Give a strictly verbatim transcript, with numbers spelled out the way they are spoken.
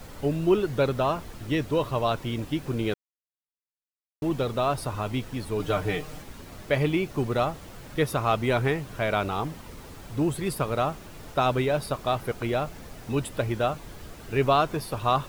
उम्मुल दरदा ये दो ख़वातीन की कुनियत। अबू दरदा सहाबी की ज़ौजा हैं। पहली कुबरा के सहाबिया हैं खैरा नाम, दूसरी सगरा ताबिया सक़ा फ़िक़िया मुजतहिदा रिवात सहाह